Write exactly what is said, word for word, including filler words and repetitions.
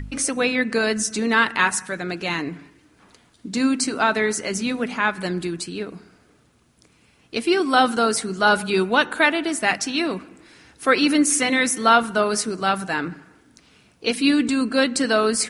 takes away your goods, do not ask for them again. Do to others as you would have them do to you. If you love those who love you, what credit is that to you? For even sinners love those who love them. If you do good to those